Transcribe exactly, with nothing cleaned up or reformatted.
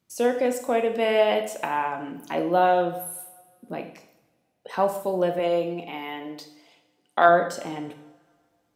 circus quite a bit. Um, I love like healthful living and art and